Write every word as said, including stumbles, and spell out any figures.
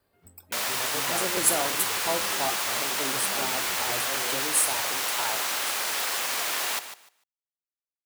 As a result, Pol Pot has been described as a genocide tyrant.